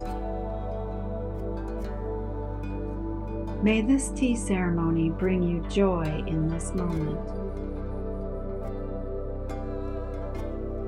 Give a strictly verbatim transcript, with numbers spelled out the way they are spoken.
May this tea ceremony bring you joy in this moment.